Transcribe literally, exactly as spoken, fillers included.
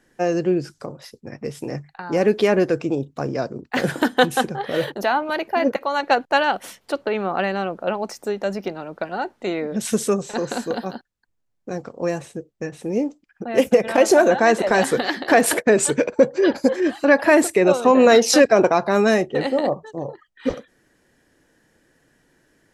ルーズかもしれないですね。やる気ある時にいっぱいやるみたいな感じだからじゃああんまり帰ってこなかったらちょっと今あれなのかな、落ち着いた時期なのかなっていうそうそうそうそうあなんかおやすおやすみえ返しますよ、返す返す返す返すそれは返すけど そ, そんないっしゅうかんとか開かないけどそう